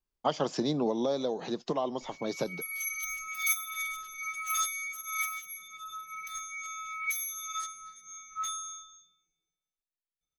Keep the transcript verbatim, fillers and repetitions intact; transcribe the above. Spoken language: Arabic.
عشر سنين والله لو حلفت له على المصحف ما يصدق.